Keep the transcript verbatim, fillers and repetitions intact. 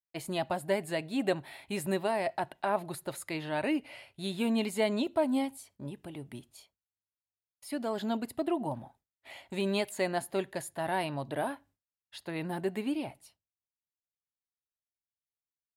Не опоздать за гидом, изнывая от августовской жары, ее нельзя ни понять, ни полюбить. Все должно быть по-другому. Венеция настолько стара и мудра, что ей надо доверять.